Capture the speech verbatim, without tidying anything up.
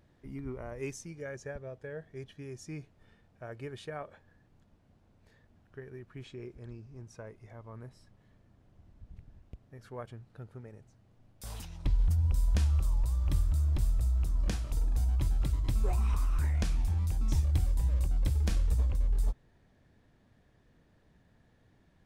You uh, A C guys have out there, H V A C, uh, give a shout. Greatly appreciate any insight you have on this. Thanks for watching Kung Fu Maintenance.